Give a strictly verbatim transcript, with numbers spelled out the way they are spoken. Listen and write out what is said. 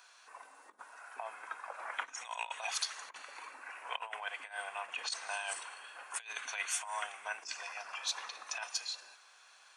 Um, there's not a lot left. I've got a long way to go, and I'm just now physically fine. Mentally, I'm just in tatters.